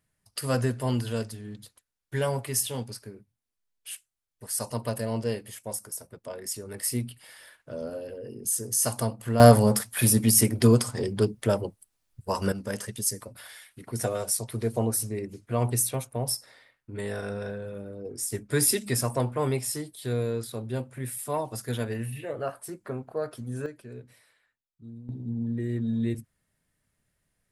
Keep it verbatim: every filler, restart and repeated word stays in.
Tout va dépendre déjà du, du plat en question, parce que je- pour certains plats thaïlandais, et puis je pense que ça peut pareil aussi au Mexique, euh, c'est- certains plats vont être plus épicés que d'autres, et d'autres plats vont voire même pas être épicés, quoi. Du coup, ça va surtout dépendre aussi des, des plats en question, je pense. Mais euh, c'est possible que certains plats au Mexique euh, soient bien plus forts, parce que j'avais vu un article comme quoi qui disait que les, les